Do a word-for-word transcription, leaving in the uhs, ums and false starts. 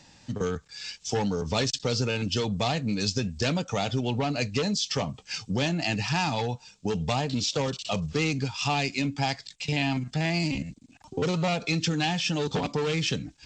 Former Vice President Joe Biden is the Democrat who will run against Trump. When and how will Biden start a big, high-impact campaign? What about international cooperation?